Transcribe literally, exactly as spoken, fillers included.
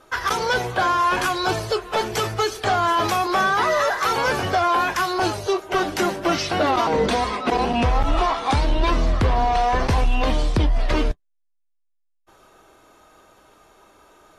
I'm a star, I'm a super duper star, mama. I'm a star, I'm a super duper star. Mama, I'm a star, I'm a super.